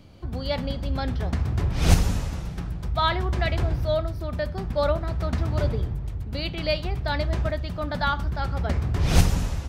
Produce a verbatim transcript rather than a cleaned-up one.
உயர் நீதிமன்றம். பாலிவுட் நடிகர் சோனு சூட்டுக்கு கொரோனா தொற்று உறுதி. வீட்டிலேயே தனிமைப்படுத்திக் கொண்டதாக தகவல்.